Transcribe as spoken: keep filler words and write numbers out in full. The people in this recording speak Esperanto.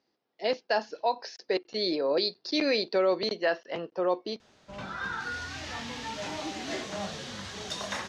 Estas ok specioj, kiuj troviĝas en tropikoj.